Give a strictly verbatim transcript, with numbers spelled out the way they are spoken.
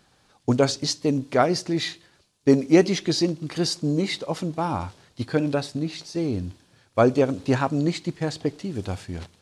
Und das ist den geistlich, den irdisch gesinnten Christen nicht offenbar. Die können das nicht sehen, weil deren, die haben nicht die Perspektive dafür.